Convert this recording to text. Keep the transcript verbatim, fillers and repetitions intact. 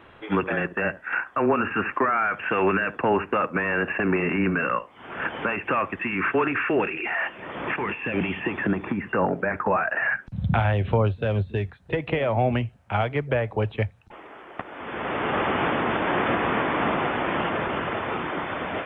looking at that. I want to subscribe, so when that posts up, man, send me an email. Nice talking to you. forty forty, four seventy-six in the Keystone. Back quiet. All right, four seventy-six. Take care, homie. I'll get back with you.